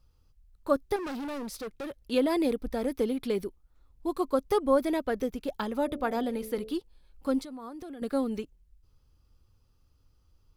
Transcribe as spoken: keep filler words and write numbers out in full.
కొత్త మహిళా ఇన్స్ట్రక్టర్ ఎలా నేర్పుతారో తెలీట్లేదు. ఒక కొత్త బోధనా పద్ధతికి అలవాటు పడాలనేసరికి కొంచెం ఆందోళనగా ఉంది.